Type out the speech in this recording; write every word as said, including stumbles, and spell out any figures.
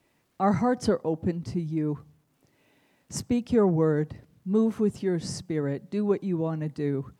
Our hearts are open to you. Speak your word. Move with your spirit. Do what you want to do.